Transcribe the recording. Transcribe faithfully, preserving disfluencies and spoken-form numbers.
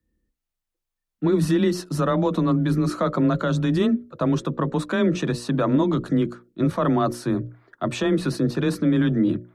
Мы взялись за работу над бизнес-хаком на каждый день, потому что пропускаем через себя много книг, информации, общаемся с интересными людьми.